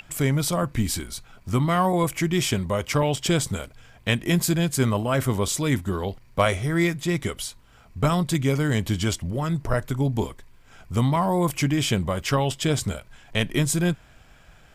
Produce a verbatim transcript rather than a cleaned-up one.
Famous art pieces, The Marrow of Tradition by Charles Chesnutt, and Incidents in the Life of a Slave Girl by Harriet Jacobs, bound together into just one practical book. The Marrow of Tradition by Charles Chesnutt and Incident